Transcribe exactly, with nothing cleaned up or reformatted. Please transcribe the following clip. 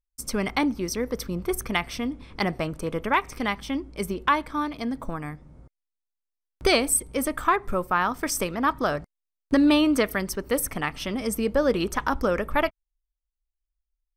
to an end user between this connection and a Bank Data Direct connection is the icon in the corner. This is a card profile for statement upload. The main difference with this connection is the ability to upload a credit